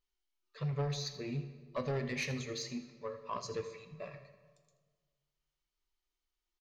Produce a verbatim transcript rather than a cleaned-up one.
Conversely, other editions received more positive feedback.